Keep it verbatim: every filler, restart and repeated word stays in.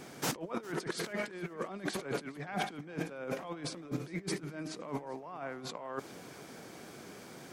But whether it's expected or unexpected, we have to admit that probably some of the biggest events of our lives are